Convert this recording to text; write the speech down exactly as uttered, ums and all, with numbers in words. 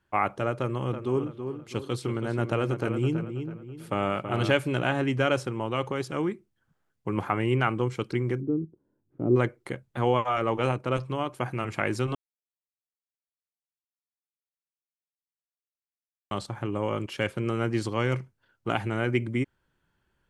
على الثلاثة نقط دول مش هتخصم مننا ثلاثة تانيين. فأنا شايف إن الأهلي درس الموضوع كويس قوي، والمحاميين عندهم شاطرين جدا. قال لك هو لو جات على الثلاث نقط فإحنا مش عايزينه، صح؟ اللي هو أنت شايف إنه نادي صغير، لا إحنا نادي كبير.